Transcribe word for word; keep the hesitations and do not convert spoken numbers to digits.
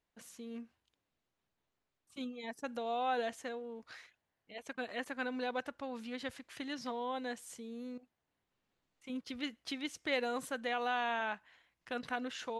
Sim, sim, essa adoro, essa eu, essa, essa quando a mulher bota pra ouvir, eu já fico felizona, assim. Sim, tive, tive esperança dela cantar no show